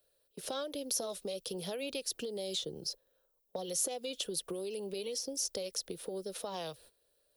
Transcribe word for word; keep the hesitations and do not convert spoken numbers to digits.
He found himself making hurried explanations, while a savage was broiling venison steaks before the fire.